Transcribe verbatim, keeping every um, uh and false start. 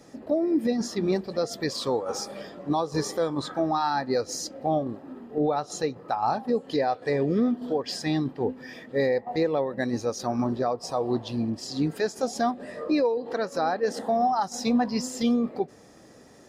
Convencimento das pessoas. Nós estamos com áreas com o aceitável, que é até um por cento é, pela Organização Mundial de Saúde índice de infestação, e outras áreas com acima de cinco por cento.